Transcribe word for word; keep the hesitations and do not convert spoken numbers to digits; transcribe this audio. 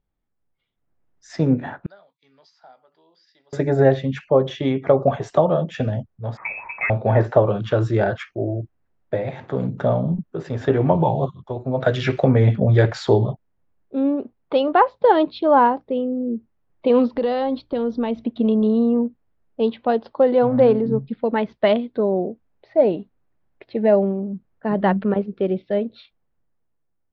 Sim. Não, e no sábado, se você quiser, a gente pode ir pra algum restaurante, né. Não sei, algum restaurante asiático perto, então, assim, seria uma boa. Eu tô com vontade de comer um yakisoba. Hum, tem bastante lá. Tem, tem uns grandes, tem uns mais pequenininho. A gente pode escolher um deles, o Hum, que for mais perto, ou sei, que tiver um cardápio mais interessante.